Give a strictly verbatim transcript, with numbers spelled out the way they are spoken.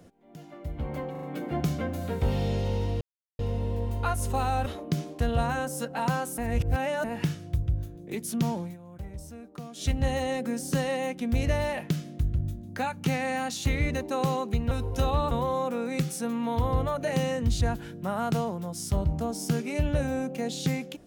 Asfalt 照らす朝日がいつもより少し寝癖気味で駆け足で飛びぬと乗るいつもの電車窓の外すぎる景色